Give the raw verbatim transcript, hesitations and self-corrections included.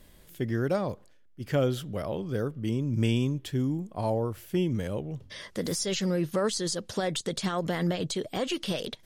figure it out. Because, well, they're being mean to our female. The decision reverses a pledge the Taliban made to educate